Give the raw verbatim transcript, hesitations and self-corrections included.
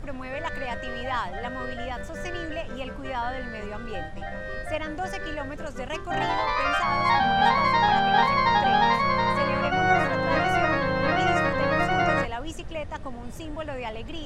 Promueve la creatividad, la movilidad sostenible y el cuidado del medio ambiente. Serán doce kilómetros de recorrido pensados como un espacio para que nos encontremos, celebremos nuestra tradición y disfrutemos juntos de la bicicleta como un símbolo de alegría.